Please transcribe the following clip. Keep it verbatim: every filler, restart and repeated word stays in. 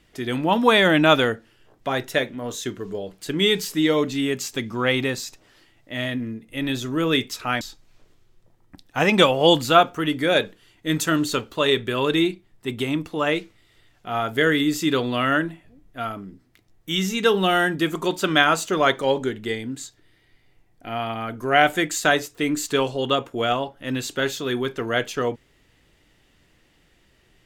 In one way or another, by Tecmo Super Bowl. To me, it's the O G. It's the greatest. And, and is really timeless. I think it holds up pretty good in terms of playability, the gameplay. Uh, very easy to learn. Um, easy to learn, difficult to master like all good games. Uh, graphics, I think, still hold up well. And especially with the retro.